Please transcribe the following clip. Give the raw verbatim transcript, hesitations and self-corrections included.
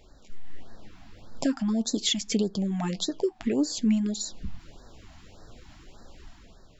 Как научить шестилетнему мальчику плюс-минус?